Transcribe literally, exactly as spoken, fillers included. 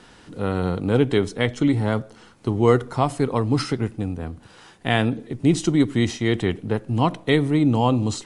uh, narratives actually have the word kafir or mushrik written in them. And it needs to be appreciated that not every non-Muslim